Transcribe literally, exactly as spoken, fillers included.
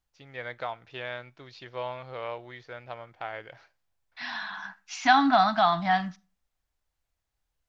经典的港片，杜琪峰和吴宇森他们拍的。香港的港片